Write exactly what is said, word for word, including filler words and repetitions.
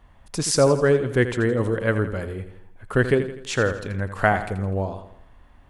To celebrate a victory over everybody, a cricket chirped in a crack in the wall.